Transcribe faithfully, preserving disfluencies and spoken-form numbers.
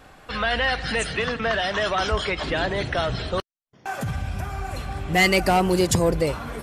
मैंने अपने दिल में रहने वालों के जाने का मैंने कहा मुझे छोड़ दे।